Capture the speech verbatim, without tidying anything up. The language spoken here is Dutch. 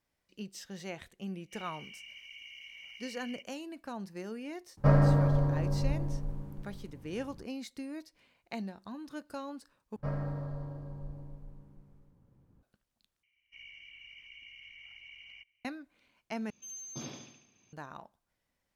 iets gezegd in die trant. Dus aan de ene kant wil je het, dat is wat je uitzendt, wat je de wereld instuurt. En de andere kant... En met...